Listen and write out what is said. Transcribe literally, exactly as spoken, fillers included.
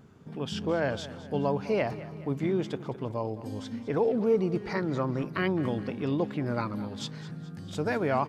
Couple of squares, although here we've used a couple of ovals. It all really depends on the angle that you're looking at animals. So there we are,